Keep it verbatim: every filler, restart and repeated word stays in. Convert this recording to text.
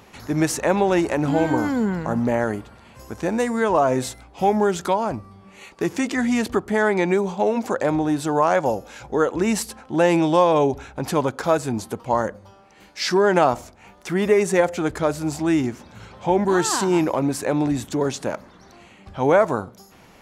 The Miss Emily and Homer mm. are married, but then they realize Homer's gone. They figure he is preparing a new home for Emily's arrival, or at least laying low until the cousins depart. Sure enough, three days after the cousins leave, Homer ah. is seen on Miss Emily's doorstep. However,